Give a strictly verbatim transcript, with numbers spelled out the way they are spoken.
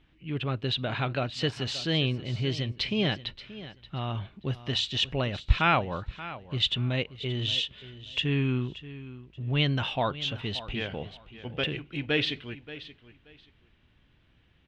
you were talking about this, about how God sets the scene, and His intent uh, with this display of power is to make is to win the hearts of His people. Yeah. Well, but He basically